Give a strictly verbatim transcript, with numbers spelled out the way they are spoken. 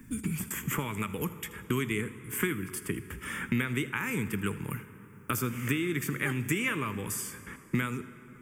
falna bort, då är det fult typ. Men vi är ju inte blommor. Alltså det är ju liksom en del av oss. Men